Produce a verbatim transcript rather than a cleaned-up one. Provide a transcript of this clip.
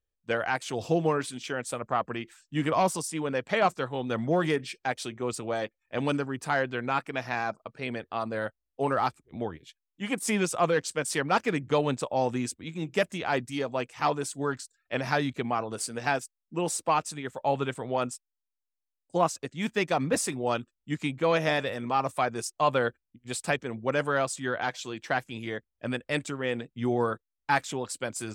their actual homeowner's insurance on a property. You can also see when they pay off their home, their mortgage actually goes away. And when they're retired, they're not going to have a payment on their owner-occupant mortgage. You can see this other expense here. I'm not going to go into all these, but you can get the idea of like how this works and how you can model this. And it has little spots in here for all the different ones. Plus, if you think I'm missing one, you can go ahead and modify this other. You can just type in whatever else you're actually tracking here and then enter in your actual expenses